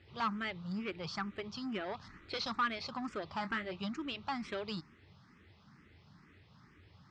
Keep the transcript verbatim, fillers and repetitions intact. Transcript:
浪漫迷人的香氛精油。这是花莲市公所开办的原住民伴手礼。